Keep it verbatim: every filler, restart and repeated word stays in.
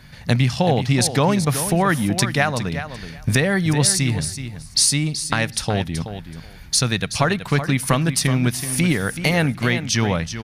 And behold, he is going before you to Galilee. There you will see him. See, I have told you. So they departed quickly from the tomb with fear and great joy.